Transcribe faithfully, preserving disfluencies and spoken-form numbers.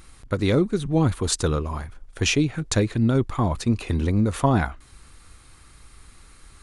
But the ogre's wife was still alive, for she had taken no part in kindling the fire.